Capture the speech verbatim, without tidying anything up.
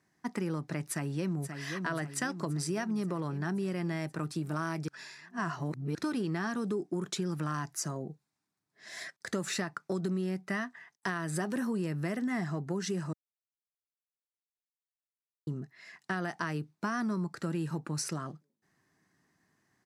Patrilo predsa jemu, ale celkom zjavne bolo namierené proti vláde a hobby, ktorý národu určil vládcov. Kto však odmieta a zavrhuje verného Božieho, ale aj pánom, ktorý ho poslal.